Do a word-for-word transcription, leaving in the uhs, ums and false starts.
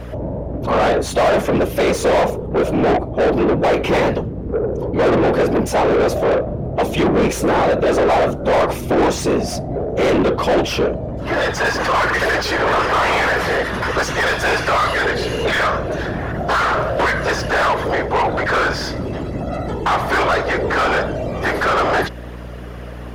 Alright, starting from the face-off with Mook holding the white candle. Murder Mook has been telling us for a few weeks now that there's a lot of dark forces in the culture. Get into this dark energy, let's get into this dark energy, yeah. Break this down for me, bro, because I feel like you're gonna, you're gonna mention